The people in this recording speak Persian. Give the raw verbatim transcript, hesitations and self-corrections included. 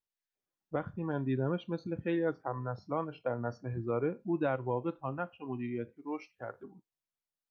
وقتی من دیدمش مثل خیلی از هم‌نسلانش در نسل هزاره، او در واقع تا نقش مدیریتی رشد کرده بود.